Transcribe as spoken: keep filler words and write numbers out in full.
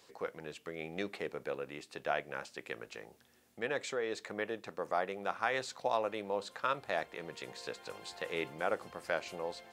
Equipment is bringing new capabilities to diagnostic imaging. MinX-Ray is committed to providing the highest quality, most compact imaging systems to aid medical professionals